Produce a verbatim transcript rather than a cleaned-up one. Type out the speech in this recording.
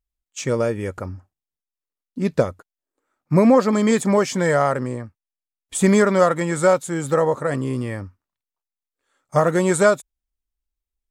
человеком. Итак, мы можем иметь мощные армии, Всемирную организацию здравоохранения, организацию